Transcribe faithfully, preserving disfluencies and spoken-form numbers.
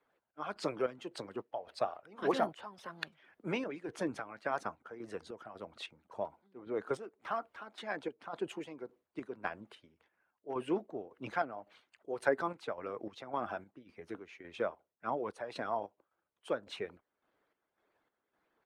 然后他整个人就整个就爆炸了。因为我想创伤哎，没有一个正常的家长可以忍受看到这种情况，对不对？可是他他现在就他就出现一个一个难题。我如果你看哦，我才刚缴了五千万韩币给这个学校，然后我才想要赚钱。